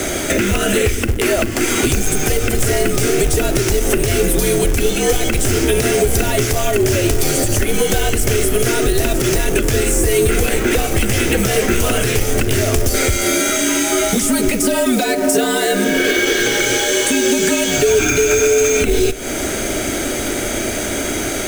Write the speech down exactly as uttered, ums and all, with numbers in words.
Money, yeah. We used to play pretend with each other, different names. We would build a rocket ship and then we'd fly far away. Used to dream of outer space, but now they're laughing at the face, saying, wake up, you need to make money, yeah. Wish we could turn back time to the good old days.